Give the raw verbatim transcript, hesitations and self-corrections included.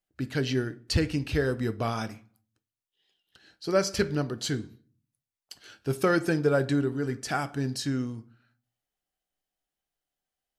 because you're taking care of your body. So that's tip number two. The third thing that I do to really tap into